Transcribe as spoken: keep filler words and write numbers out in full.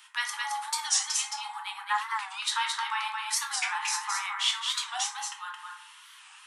But putting the city in the morning and then you try to buy a new subscriber for it, she must must want one.